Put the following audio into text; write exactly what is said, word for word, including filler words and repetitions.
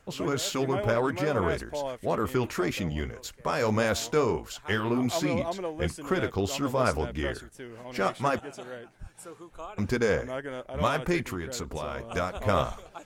Also has solar power generators, water filtration units, biomass stoves, heirloom seeds, and critical survival gear. Shop my today. My Patriot Supply dot com.